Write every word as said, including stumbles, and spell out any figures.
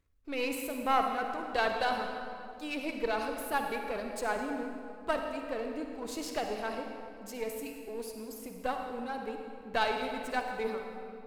ਮੈਂ ਇਸ ਸੰਭਾਵਨਾ ਤੋਂ ਡਰਦਾ ਹਾਂ ਕਿ ਇਹ ਗ੍ਰਾਹਕ ਸਾਡੇ ਕਰਮਚਾਰੀ ਨੂੰ ਭਰਤੀ ਕਰਨ ਦੀ ਕੋਸ਼ਿਸ਼ ਕਰ ਰਿਹਾ ਹੈ ਜੇ ਅਸੀਂ ਉਸ ਨੂੰ ਸਿੱਧਾ ਉਨ੍ਹਾਂ ਦੇ ਦਾਇਰੇ ਵਿੱਚ ਰੱਖਦੇ ਹਾਂ।